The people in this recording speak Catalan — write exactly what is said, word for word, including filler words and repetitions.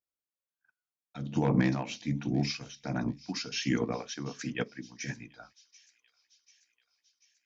Actualment els títols estan en possessió de la seva filla primogènita.